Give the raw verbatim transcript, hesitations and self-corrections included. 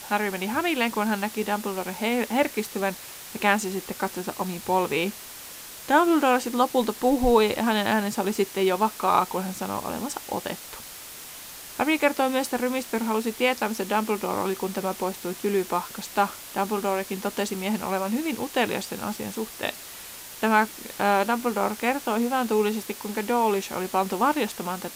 Harry meni hämilleen, kun hän näki Dumbledore herkistyvän ja käänsi sitten katsonsa omiin polviin. Dumbledore sitten lopulta puhui ja hänen äänensä oli sitten jo vakaa, kun hän sanoi olevansa otettu. Harry kertoi myös, että Rymister halusi tietää, missä Dumbledore oli, kun tämä poistui Tylypahkasta. Dumbledorekin totesi miehen olevan hyvin utelias sen asian suhteen. Tämä äh, Dumbledore kertoi hyvän tuulisesti, kuinka Dawlish oli pantu varjostamaan tätä